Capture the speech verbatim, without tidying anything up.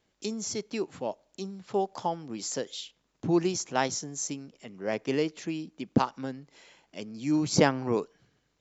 Institute for Infocomm Research, Police Licensing and Regulatory Department, and Yew Siang Road.